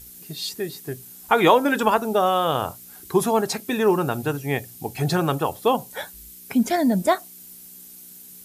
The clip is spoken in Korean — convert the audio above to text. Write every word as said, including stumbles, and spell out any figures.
이렇게 시들시들. 아, 연애를 좀 하든가. 도서관에 책 빌리러 오는 남자들 중에 뭐 괜찮은 남자 없어? 괜찮은 남자?